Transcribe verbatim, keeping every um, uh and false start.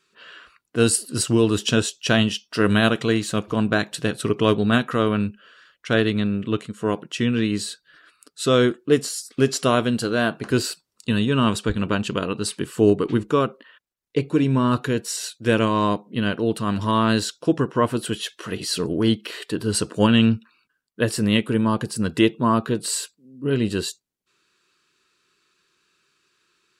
this this world has just changed dramatically. So I've gone back to that sort of global macro and trading and looking for opportunities. So let's let's dive into that, because you know you and I have spoken a bunch about this before, but we've got equity markets that are you know at all-time highs, corporate profits which are pretty sort of weak to disappointing. That's in the equity markets. In the debt markets, really just